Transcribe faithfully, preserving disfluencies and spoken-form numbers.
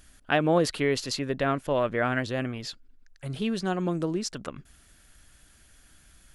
I am always curious to see the downfall of your honor's enemies, and he was not among the least of them.